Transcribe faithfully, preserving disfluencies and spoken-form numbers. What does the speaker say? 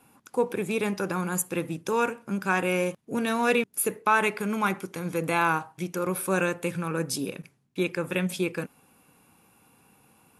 cu o privire întotdeauna spre viitor, în care uneori se pare că nu mai putem vedea viitorul fără tehnologie. Fie că vrem, fie că nu.